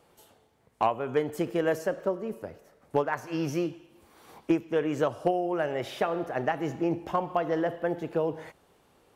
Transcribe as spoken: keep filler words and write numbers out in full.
of a ventricular septal defect? Well, that's easy. If there is a hole and a shunt and that is being pumped by the left ventricle,